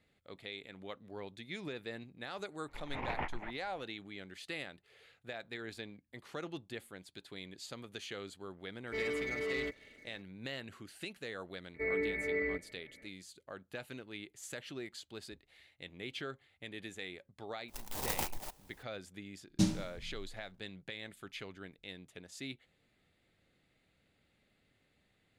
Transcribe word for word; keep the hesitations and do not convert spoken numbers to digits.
Okay, and what world do you live in? Now that we're coming back to reality, we understand that there is an incredible difference between some of the shows where women are dancing on stage and men who think they are women are dancing on stage. These are definitely sexually explicit in nature, and it is a bright day because these uh, shows have been banned for children in Tennessee.